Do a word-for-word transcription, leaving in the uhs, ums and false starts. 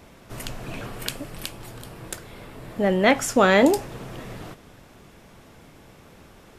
The next one